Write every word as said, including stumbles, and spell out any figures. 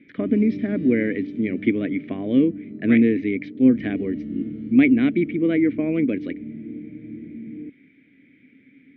It's called the News tab, where it's, you know, people that you follow, and right. then there's the Explore tab, where it might not be people that you're following, but it's like